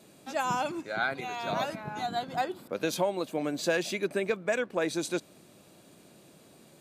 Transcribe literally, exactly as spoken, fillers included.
Job. Yeah, I need yeah, a job. I would, yeah, that'd be, I would... But this homeless woman says she could think of better places to